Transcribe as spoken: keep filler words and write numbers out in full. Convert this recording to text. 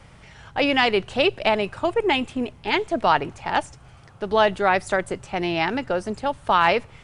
A United Cape and a COVID nineteen antibody test. The blood drive starts at ten A M It goes until five.